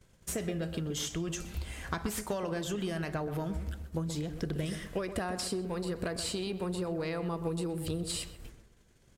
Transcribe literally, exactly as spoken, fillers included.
Recebendo aqui no estúdio a psicóloga Juliana Galvão. Bom dia, tudo bem? Oi, Tati, bom dia para ti, bom dia, Welma, bom dia, ouvinte.